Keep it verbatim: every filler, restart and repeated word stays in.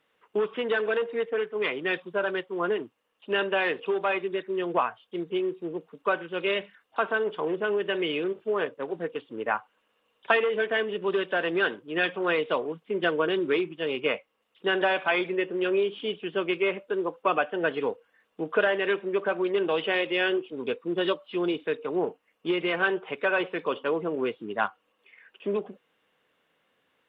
오스틴 장관은 트위터를 통해 이날 두 사람의 통화는 지난달 조 바이든 대통령과 시진핑 중국 국가주석의 화상 정상회담에 이은 통화였다고 밝혔습니다. 파이낸셜 타임즈 보도에 따르면 이날 통화에서 오스틴 장관은 웨이 부장에게 지난달 바이든 대통령이 시 주석에게 했던 것과 마찬가지로 우크라이나를 공격하고 있는 러시아에 대한 중국의 군사적 지원이 있을 경우 이에 대한 대가가 있을 것이라고 경고했습니다. 중국